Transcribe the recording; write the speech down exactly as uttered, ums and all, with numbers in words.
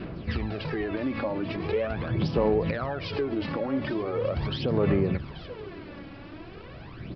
in the history of any college in Canada. So our students going to a, a facility and